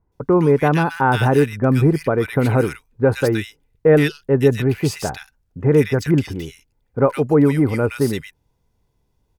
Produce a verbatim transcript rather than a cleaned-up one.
टोमेटामा आधारित गम्भीर परीक्षणहरू जस्तै एल एजेड्रिसिस्टा धेरै जटिल थिए र उपयोगी हुन सीमित